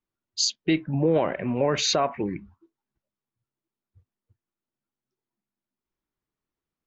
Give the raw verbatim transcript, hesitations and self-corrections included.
Speak more and more softly.